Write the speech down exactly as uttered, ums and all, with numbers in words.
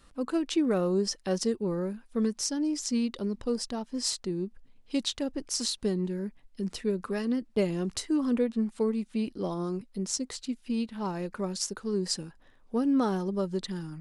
Okochi rose, as it were, from its sunny seat on the post office stoop, hitched up its suspender, and threw a granite dam two hundred and forty feet long and sixty feet high across the Colusa, one mile above the town.